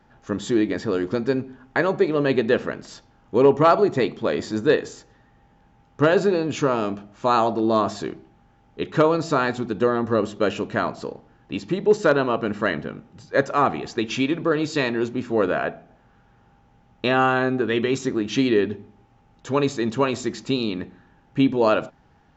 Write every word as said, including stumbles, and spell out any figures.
from suit against Hillary Clinton, I don't think it'll make a difference. What will probably take place is this. President Trump filed the lawsuit. It coincides with the Durham probe special counsel. These people set him up and framed him. It's obvious. They cheated Bernie Sanders before that. And they basically cheated twenty in twenty sixteen people out of